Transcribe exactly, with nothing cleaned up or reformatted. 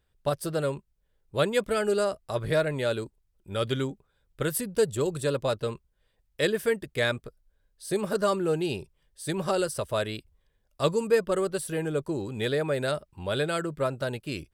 పచ్చదనం, వన్యప్రాణుల అభయారణ్యాలు, నదులు, ప్రసిద్ధ జోగ్ జలపాతం, ఎలిఫెంట్ క్యాంప్, సింహధామ్లోని సింహాల సఫారీ, అగుంబే పర్వత శ్రేణులకు నిలయమైన మలెనాడు ప్రాంతానికి